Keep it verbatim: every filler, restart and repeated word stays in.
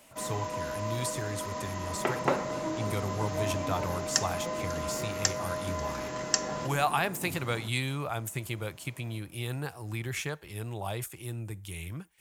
Soul Care, a new series with Danielle Strickland. You can go to worldvision.org slash Carey, C A R E Y. Well, I am thinking about you. I'm thinking about keeping you in leadership, in life, in the game.